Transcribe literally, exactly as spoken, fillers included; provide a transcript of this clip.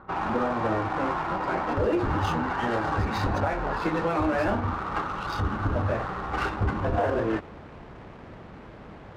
Really? Right? She just went on right now? Okay. That's all I need.